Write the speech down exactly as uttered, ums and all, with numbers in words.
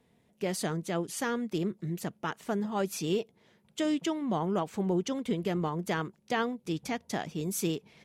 嘅上晝三點五十八分開始，追蹤網絡服務中斷嘅網站 Down Detector 顯示